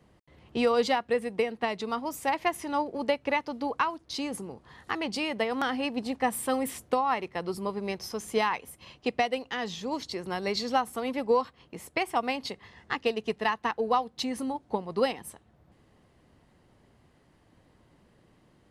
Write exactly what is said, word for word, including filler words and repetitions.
E hoje a presidenta Dilma Rousseff assinou o decreto do autismo. A medida é uma reivindicação histórica dos movimentos sociais, que pedem ajustes na legislação em vigor, especialmente aquele que trata o autismo como doença.